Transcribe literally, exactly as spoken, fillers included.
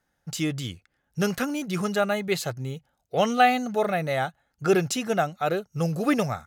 मिथियो दि नोंथांनि दिहुनजानाय बेसादनि अनलाइन बरनायनाया गोरोन्थि गोनां आरो नंगुबै नङा।